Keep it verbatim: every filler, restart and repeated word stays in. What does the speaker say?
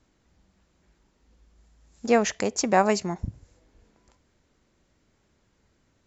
девушка я тебя возьму